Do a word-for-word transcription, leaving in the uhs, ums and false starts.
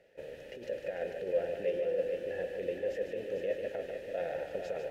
ที่จัดการตัวเลเยอร์นะฮะเป็นเลเยอร์เซตติ้งตัวนี้นะครับคำสั่ง